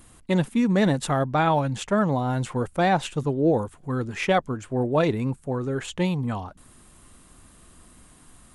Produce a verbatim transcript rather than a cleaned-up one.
In a few minutes our bow and stern lines were fast to the wharf where the shepherds were waiting for their steam yacht.